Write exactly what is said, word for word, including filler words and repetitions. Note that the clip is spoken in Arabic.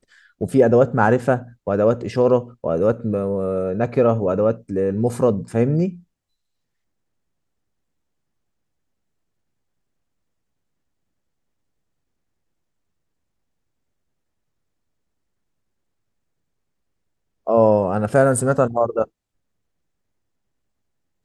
وفي ادوات معرفه وادوات اشاره وادوات م- نكره وادوات المفرد، فاهمني؟ اه انا فعلا سمعت عن الحوار ده.